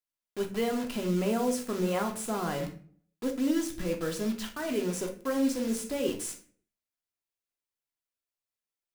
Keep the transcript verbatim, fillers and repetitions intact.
With them came mails from the outside, with newspapers and tidings of friends in the States.